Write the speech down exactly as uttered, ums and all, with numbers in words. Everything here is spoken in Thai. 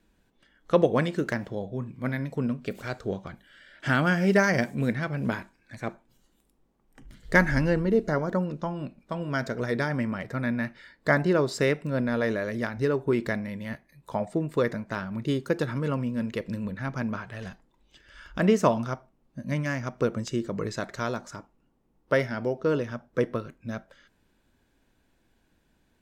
เขาบอกว่านี่คือการทัวร์หุ้นเพราะนั้นคุณต้องเก็บค่าทัวร์ก่อนหามาให้ได้อะ หนึ่งหมื่นห้าพัน บาทนะครับการหาเงินไม่ได้แปลว่าต้องต้องต้องมาจากรายได้ใหม่ๆเท่านั้นนะการที่เราเซฟเงินอะไรหลายๆอย่างที่เราคุยกันในเนี้ยของฟุ่มเฟือยต่างๆบางทีก็จะทำให้เรามีเงินเก็บ หนึ่งหมื่นห้าพัน บาทได้ละอันที่สองครับง่ายๆครับเปิดบัญชีกับบริษัทค้าหลักทรัพย์ไปหาโบรกเกอร์เลยครับไปเปิดนะครับ